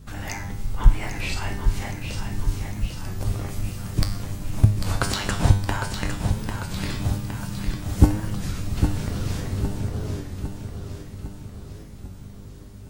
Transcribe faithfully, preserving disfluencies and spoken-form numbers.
There, on the other side, on the other side, on the other side. Looks like a little dot, like a little dot, like a little dot, like a little dot.